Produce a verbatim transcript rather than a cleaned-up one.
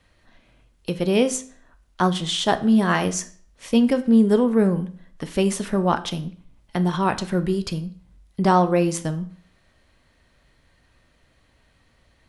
If it is, I'll just shut me eyes, think of me little Rune, the face of her watching, and the heart of her beating, and I'll raise them.